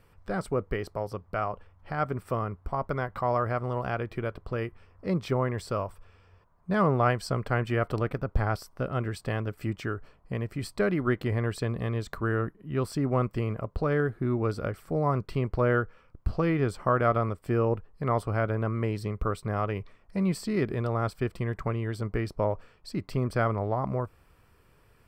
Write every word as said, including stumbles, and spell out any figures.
That's what baseball's about. Having fun, popping that collar, having a little attitude at the plate, enjoying yourself. Now in life, sometimes you have to look at the past to understand the future. And if you study Rickey Henderson and his career, you'll see one thing. A player who was a full-on team player, played his heart out on the field, and also had an amazing personality. And you see it in the last fifteen or twenty years in baseball. You see teams having a lot more